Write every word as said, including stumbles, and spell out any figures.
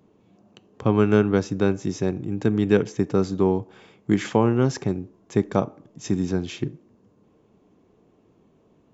permanent residence is an intermediate status though which foreigners can take up citizenship